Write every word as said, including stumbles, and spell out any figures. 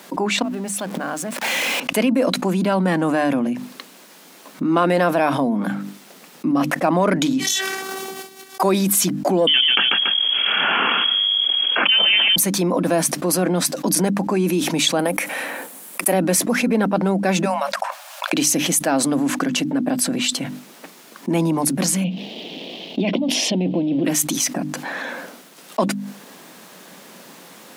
pokoušela vymyslet název, který by odpovídal mé nové roli. Mamina vrahoun, matka mordýř, kojící kulo... se tím odvést pozornost od znepokojivých myšlenek, které bez pochyby napadnou každou matku, když se chystá znovu vkročit na pracoviště. Není moc brzy. Jak moc se mi po ní bude stýskat? Od